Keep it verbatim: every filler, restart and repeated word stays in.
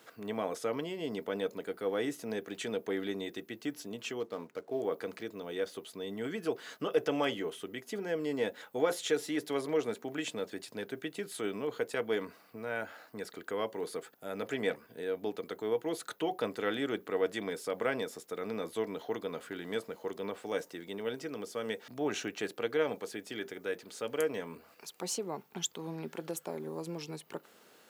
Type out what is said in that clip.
немало сомнений, непонятно, какова истинная причина появления этой петиции. Ничего там такого конкретного я, собственно, и не увидел. Но это мое субъективное мнение. У вас сейчас есть возможность публично ответить на эту петицию, ну, хотя бы на несколько вопросов. Например, был там такой вопрос: кто контролирует проводимые собрания со стороны надзорных органов или местных органов власти? Евгения Валентиновна, мы с вами большую часть программы посвятили тогда этим собраниям. Спасибо, что вы мне предоставили возможность